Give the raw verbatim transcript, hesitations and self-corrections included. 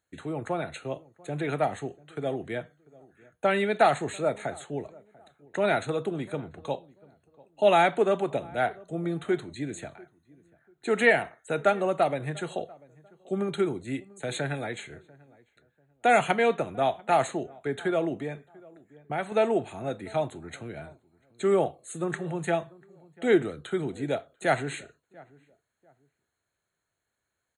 企图用装甲车将这棵大树推到路边，但是因为大树实在太粗了，装甲车的动力根本不够，后来不得不等待工兵推土机的前来。就这样，在耽搁了大半天之后，工兵推土机才姗姗来迟。但是还没有等到大树被推到路边，埋伏在路旁的抵抗组织成员就用斯登冲锋枪对准推土机的驾驶室，